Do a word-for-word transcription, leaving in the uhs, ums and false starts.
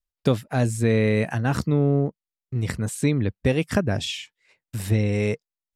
טוב, אז uh, אנחנו נכנסים לפרק חדש,